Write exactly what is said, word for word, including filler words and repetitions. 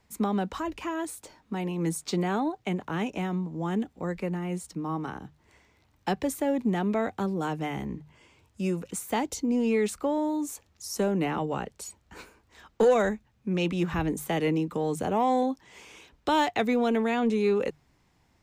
Mama Podcast. My name is Janelle, and I am One Organized Mama. Episode number eleven. You've set New Year's goals, so now what? Or maybe you haven't set any goals at all, but everyone around you